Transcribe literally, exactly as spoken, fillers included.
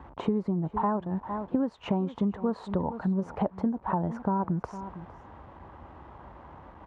Choosing the powder, he was changed into a stork and was kept in the palace gardens.